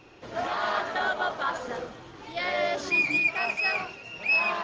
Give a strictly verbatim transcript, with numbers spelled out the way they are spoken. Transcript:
Za tobą patrzę, jeśli znika chcę.